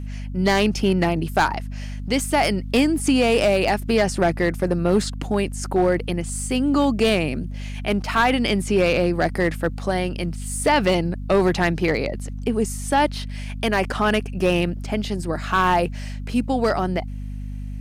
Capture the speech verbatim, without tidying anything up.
nineteen ninety-five. This set an N C double A F B S record for the most points scored in a single game and tied an N C double A record for playing in seven overtime periods. It was such an iconic game. Tensions were high. People were on the